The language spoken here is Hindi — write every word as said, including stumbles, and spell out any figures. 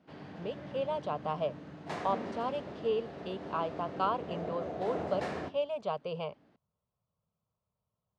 में खेला जाता है। औपचारिक खेल एक आयताकार इंडोर कोर्ट पर खेले जाते हैं।